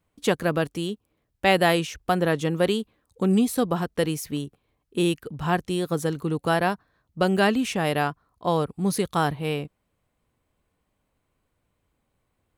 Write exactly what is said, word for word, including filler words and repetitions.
چکربرتی پیدائش پندرہ جنوری انیس سو بہتر عیسوی ایک بھارتی غزل گلوکارہ، بنگالی شاعرہ اور موسیقار ہے۔